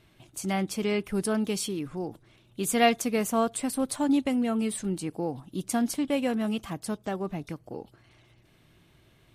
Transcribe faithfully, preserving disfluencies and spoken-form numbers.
지난 칠일 교전 개시 이후 이스라엘 측에서 최소 천이백 명이 숨지고 이천칠백여 명이 다쳤다고 밝혔고